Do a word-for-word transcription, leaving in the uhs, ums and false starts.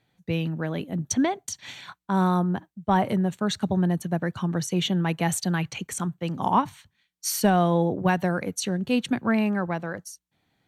being really intimate. Um, but in the first couple minutes of every conversation, my guest and I take something off. So whether it's your engagement ring or whether it's